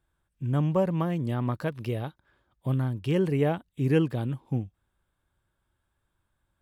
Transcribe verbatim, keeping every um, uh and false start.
Number ᱢᱟᱭ ᱧᱟᱢ ᱟᱠᱟᱫ ᱜᱮᱭᱟ ᱚᱱᱟ ᱜᱮᱞ ᱨᱮᱭᱟᱜ ᱤᱨᱟᱹᱞ ᱜᱟᱱ ᱾ᱦᱩᱸ᱾